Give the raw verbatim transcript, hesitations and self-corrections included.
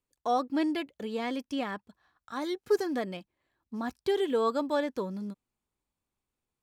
Augmented reality app അത്ഭുതം തന്നെ! മറ്റൊരു ലോകം പോലെ തോന്നുന്നു.